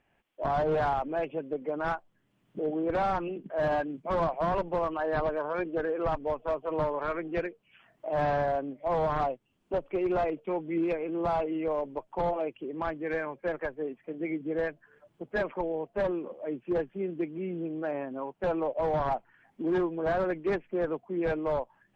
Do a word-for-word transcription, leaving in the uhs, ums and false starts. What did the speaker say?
ayaa meesha deganaa ugu yaraan muxuu xoolo badan ayaa laga raran jiray ilaa Boosaaso loo raran jiray muxuu ahay dadka ilaa Ethiopia ilaa iyo Bakool ay ka imaan jireen hotelkaas ay iska degi jireen hotelka waa hotel ay siyaasiyiin degiin maahan hotel oo ah waliba magaalada geeskeeda ku yaalo